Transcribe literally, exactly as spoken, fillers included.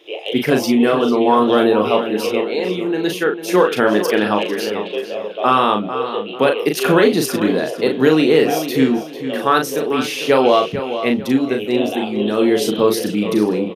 because you know in the long run it'll help your skin, and even in the short short term it's going to help your skin. Um, but it's courageous to do that. It really is, to constantly show up and do the things that you know you're supposed to be doing,